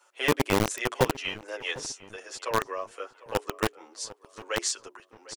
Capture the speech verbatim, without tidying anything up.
Here begins the apology of Nennius, the historiographer of the Britons, the race of the Britons.